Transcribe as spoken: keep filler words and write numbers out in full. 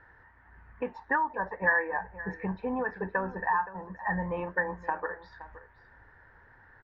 Its built-up area is continuous with those of Athens and the neighbouring suburbs.